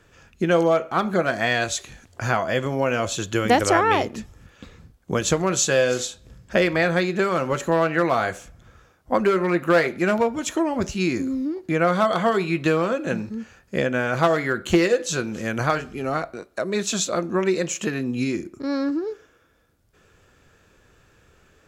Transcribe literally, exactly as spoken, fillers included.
You know what? I'm going to ask how everyone else is doing That's that I right. meet. When someone says, hey, man, how you doing? What's going on in your life? Well, I'm doing really great. You know what? What's going on with you? Mm-hmm. You know, how how are you doing? And mm-hmm. and uh, how are your kids? And, and how, you know, I, I mean, it's just, I'm really interested in you. Mm-hmm.